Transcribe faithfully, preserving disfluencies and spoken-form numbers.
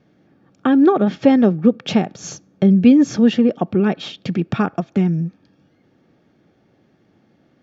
I'm not a fan of group chats and being socially obliged to be part of them.